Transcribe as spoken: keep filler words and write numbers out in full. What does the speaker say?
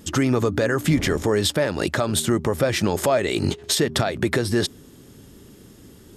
dream of a better future for his family comes through professional fighting. Sit tight because this